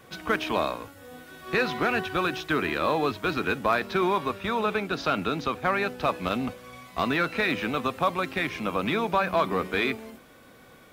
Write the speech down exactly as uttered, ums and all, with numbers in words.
Critchlow. His Greenwich Village studio was visited by two of the few living descendants of Harriet Tubman on the occasion of the publication of a new biography